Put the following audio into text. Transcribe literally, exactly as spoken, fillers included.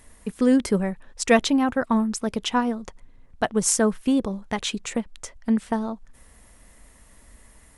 He flew to her, stretching out her arms like a child, but was so feeble that she tripped and fell.